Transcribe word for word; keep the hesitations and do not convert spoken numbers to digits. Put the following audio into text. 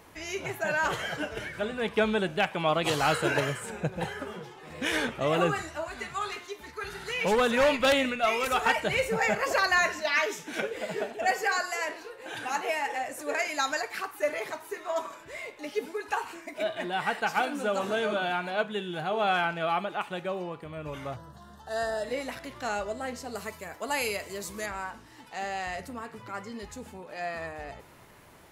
فيك صراحه. خلينا نكمل الضحكه مع راجل العسل ده بس. اولا هو كيف الكل ليش هو اليوم باين من اوله حتى ليش سهيل رجع لارجي عايش رجع لارجي معناها سهيل عمل لك حط صريخه سيبو اللي كيف قلت لا حتى حمزه والله يعني قبل الهوا يعني عمل احلى جو هو كمان والله. آه ليه الحقيقه والله ان شاء الله هكا والله يا جماعه. آه انتم معاكم قاعدين تشوفوا آه